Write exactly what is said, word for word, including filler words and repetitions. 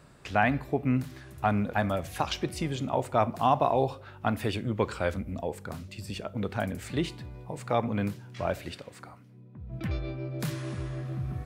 Kleingruppen an einmal fachspezifischen Aufgaben, aber auch an fächerübergreifenden Aufgaben, die sich unterteilen in Pflichtaufgaben und in Wahlpflichtaufgaben.